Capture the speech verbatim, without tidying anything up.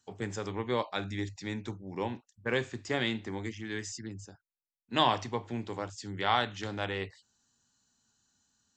ho pensato proprio al divertimento puro, però effettivamente, mo che ci dovessi pensare. No, tipo appunto farsi un viaggio, andare.